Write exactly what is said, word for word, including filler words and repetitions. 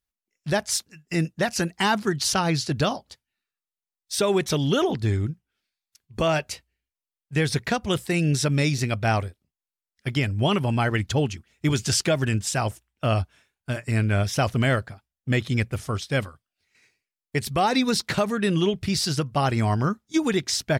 that's an, that's an average-sized adult. So it's a little dude, but there's a couple of things amazing about it. Again, one of them I already told you. It was discovered in South uh, uh, in uh, South America, making it the first ever. Its body was covered in little pieces of body armor. You would expect